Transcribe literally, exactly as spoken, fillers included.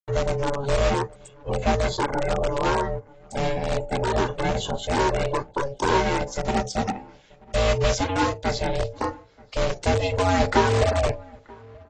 de tecnología en el desarrollo global, eh, el tema de las redes sociales, las pantallas, etcétera, etcétera. Eh, dicen los especialistas que este tipo de cambio